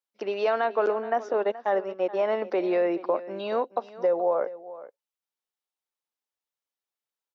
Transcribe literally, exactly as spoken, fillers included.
Escribía una columna sobre jardinería en el periódico "News of the World".